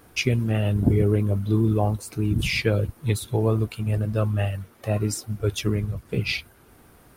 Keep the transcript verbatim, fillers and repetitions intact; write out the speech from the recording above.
Asian man wearing a blue longsleeved shirt is overlooking another man that is butchering a fish.